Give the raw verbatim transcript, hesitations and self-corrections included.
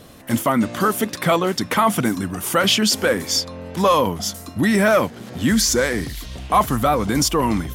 and find the perfect color to confidently refresh your space. Lowe's, we help, you save. Offer valid in-store only.